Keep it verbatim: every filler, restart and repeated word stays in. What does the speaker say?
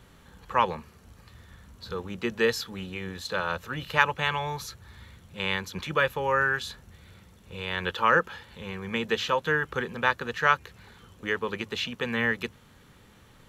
problem. So we did this, we used uh, three cattle panels and some two by fours and a tarp, and we made this shelter, put it in the back of the truck. We were able to get the sheep in there, get